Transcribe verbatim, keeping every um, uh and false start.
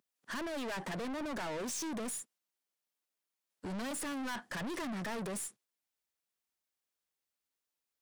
ハノイは食べ物が美味しいです。梅江さんは髪が長いです。